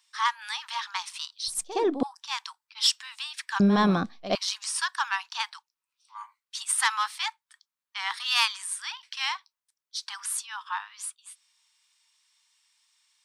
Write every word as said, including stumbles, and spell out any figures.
ramener vers ma fille. Je dis, quel beau cadeau que je peux vivre comme maman. Fait que j'ai vu ça comme un cadeau. Puis ça m'a fait euh, réaliser que j'étais aussi heureuse ici.